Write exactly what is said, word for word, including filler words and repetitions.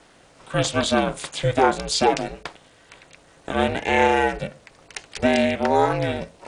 Christmas of two thousand seven, and, and they belong